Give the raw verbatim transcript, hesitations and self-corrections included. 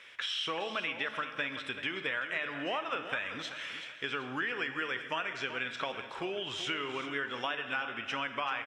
So many different things to do there, and one of the things is a really, really fun exhibit, and it's called the Cool Zoo, and we are delighted now to be joined by